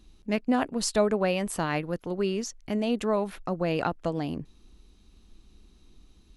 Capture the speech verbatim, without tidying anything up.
McNutt was stowed away inside with Louise, and they drove away up the lane.